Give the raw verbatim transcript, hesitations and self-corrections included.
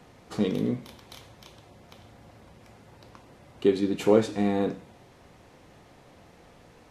cleaning gives you the choice, and